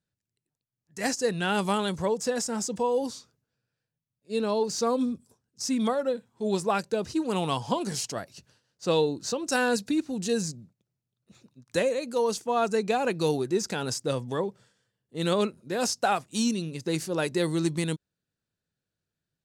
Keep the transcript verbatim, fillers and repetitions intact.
that's that nonviolent protest, I suppose. You know, some see Murder, who was locked up, he went on a hunger strike. So sometimes people just they, they go as far as they gotta go with this kind of stuff, bro. You know, they'll stop eating if they feel like they're really being